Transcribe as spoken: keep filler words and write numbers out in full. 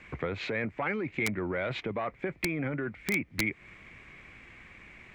and finally came to rest about fifteen hundred feet beyond.